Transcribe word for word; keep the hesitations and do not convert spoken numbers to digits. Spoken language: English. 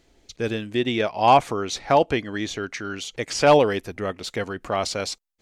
that NVIDIA offers helping researchers accelerate the drug discovery process.